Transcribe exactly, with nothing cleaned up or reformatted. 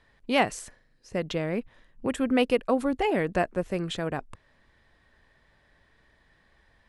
"Yes," said Jerry, "which would make it over there that the thing showed up."